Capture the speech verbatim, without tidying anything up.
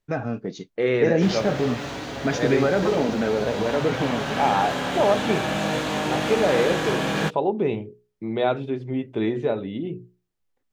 da Ranked. Era Era, então, insta-ban. Mas era também não era isso. bronze, né? Agora agora era bronze. Ah, não, assim, naquela época, você falou bem, em meados de dois mil e treze ali.